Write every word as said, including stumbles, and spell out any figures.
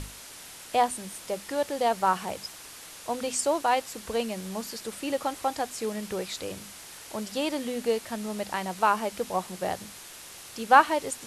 Erstens, der Gürtel der Wahrheit. Um dich so weit zu bringen, musstest du viele Konfrontationen durchstehen. Und jede Lüge kann nur mit einer Wahrheit gebrochen werden. Die Wahrheit ist